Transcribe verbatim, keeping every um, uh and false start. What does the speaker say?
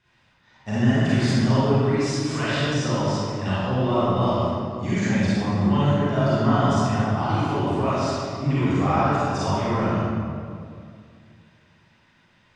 And then through some elbow grease, fresh installs, and a whole lot of love, you transformed one hundred thousand miles and a body full of rust into a drive that's all your own.